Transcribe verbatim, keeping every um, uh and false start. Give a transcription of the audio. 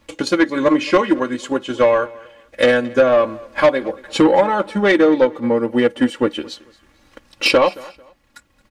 Specifically, let me show you where these switches are and um, how they work. So on our two eighty locomotive, we have two switches. Chuff